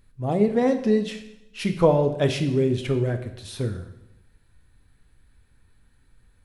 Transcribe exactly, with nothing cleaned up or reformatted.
"My advantage," she called as she raised her racket to serve.